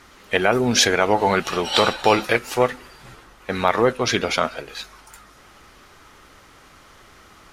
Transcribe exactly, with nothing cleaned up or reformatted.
El álbum se grabó con el productor Paul Epworth en Marruecos y Los Ángeles.